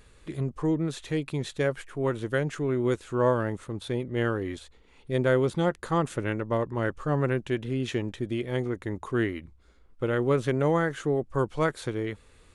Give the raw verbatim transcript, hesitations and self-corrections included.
in prudence taking steps towards eventually withdrawing from Saint Mary's, and I was not confident about my permanent adhesion to the Anglican creed. But I was in no actual perplexity